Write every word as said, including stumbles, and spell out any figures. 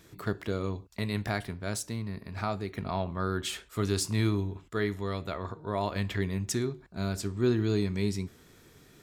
crypto and impact investing and how they can all merge for this new brave world that we're, we're all entering into. Uh, it's a really, really amazing